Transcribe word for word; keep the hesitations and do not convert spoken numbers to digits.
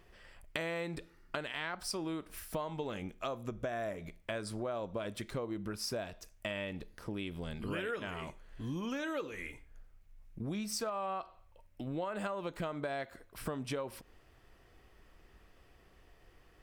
And an absolute fumbling of the bag as well by Jacoby Brissett and Cleveland. Literally. Right now. Literally. We saw one hell of a comeback from Joe